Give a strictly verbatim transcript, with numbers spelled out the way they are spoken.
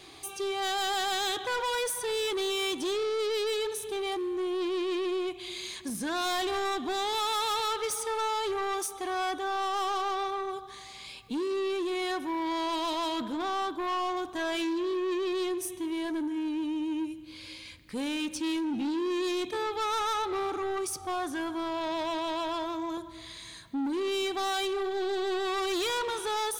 Твой Сын единственный за любовь свою страдал, и Его глагол таинственный к этим битвам Русь позвал. Мы воюем за